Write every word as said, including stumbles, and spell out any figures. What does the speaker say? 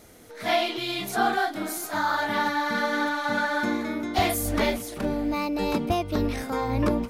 خیلی تو رو دوست دارم، اسمت رو منه ببین خانوم،